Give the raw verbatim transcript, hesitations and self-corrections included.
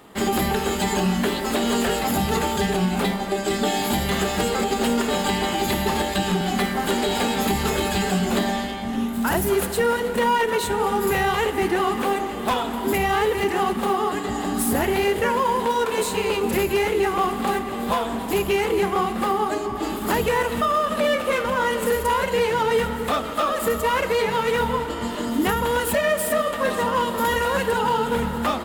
عزیز چون درمشون میال ودا کن میال ودا کن سر راه نشین تگریه ها کن تگریه ها کن اگر خواهی که من زتر بیایم زتر بیایم نماز صبح تا مرا دار